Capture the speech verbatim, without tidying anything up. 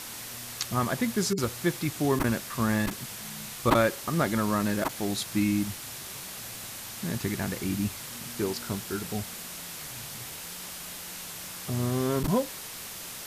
Um, I think this is a fifty-four minute print, but I'm not going to run it at full speed. I'm going to take it down to eighty. It feels comfortable. Um, oh,